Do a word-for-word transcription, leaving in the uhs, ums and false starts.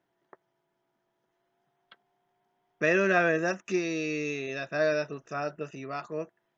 Pero la verdad que la saga da sus altos y bajos.